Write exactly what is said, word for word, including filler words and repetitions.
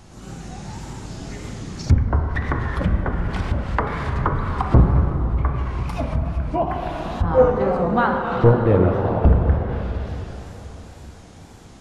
好，这个球慢了。终点的好。